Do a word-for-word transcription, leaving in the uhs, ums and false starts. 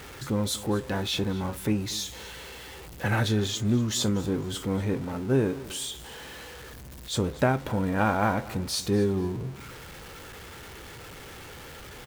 He's gonna squirt that shit in my face. And I just knew some of it was gonna hit my lips. So at that point, I, I can still